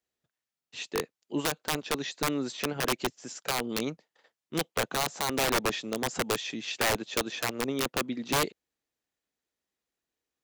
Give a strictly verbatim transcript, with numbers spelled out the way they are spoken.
İşte uzaktan çalıştığınız için hareketsiz kalmayın. Mutlaka sandalye başında, masa başı işlerde çalışanların yapabileceği